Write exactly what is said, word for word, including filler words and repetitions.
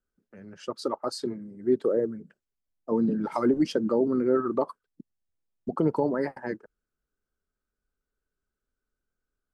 يعني الشخص لو حس إن بيته آمن، أو إن اللي حواليه بيشجعوه من غير ضغط، ممكن يقاوم أي حاجة.